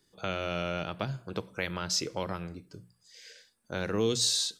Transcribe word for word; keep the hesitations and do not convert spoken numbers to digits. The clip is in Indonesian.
uh, apa untuk kremasi orang gitu. Terus